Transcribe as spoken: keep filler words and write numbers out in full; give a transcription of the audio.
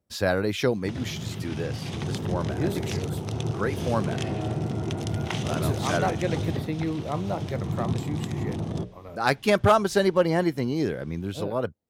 Saturday show. Maybe we should just do this. This format. Music shows. Great format. I know, I'm not going to continue. I'm not going to promise you shit. I can't promise anybody anything either. I mean, there's yeah. a lot of